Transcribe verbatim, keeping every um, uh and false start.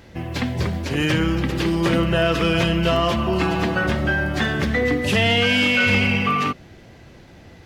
You will never know.